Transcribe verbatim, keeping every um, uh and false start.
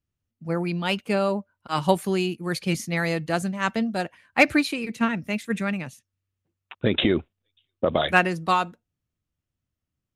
where we might go. Uh, hopefully, worst case scenario doesn't happen. But I appreciate your time. Thanks for joining us. Thank you. Bye-bye. That is Bob